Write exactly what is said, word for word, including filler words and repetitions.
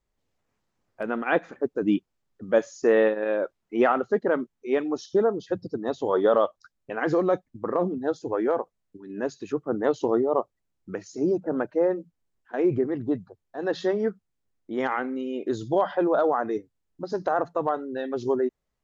انا معاك في الحته دي. بس آه، هي على فكره هي المشكله مش حته ان هي صغيره. يعني عايز اقول لك بالرغم ان هي صغيره والناس تشوفها ان هي صغيره، بس هي كمكان حقيقي جميل جدا. انا شايف يعني اسبوع حلو قوي عليها. بس انت عارف طبعا مشغوليه.